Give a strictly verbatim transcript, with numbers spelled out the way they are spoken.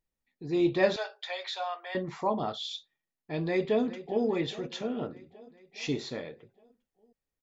The desert takes our men from us, and they don't always return, she said.